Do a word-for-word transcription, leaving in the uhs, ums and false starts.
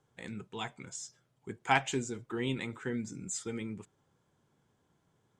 in the blackness, with patches of green and crimson swimming before.